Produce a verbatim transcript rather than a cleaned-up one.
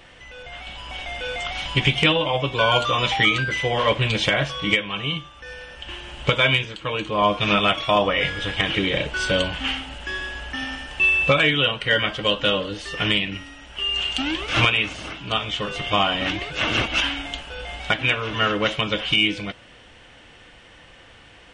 If you kill all the globs on the screen before opening the chest, you get money. But that means there's probably globs in that left hallway, which I can't do yet, so... But I really don't care much about those. I mean, money's not in short supply, and I can never remember which ones are keys and which